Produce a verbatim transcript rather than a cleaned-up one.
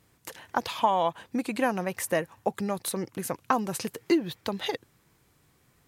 att ha mycket gröna växter och något som liksom andas lite utomhus.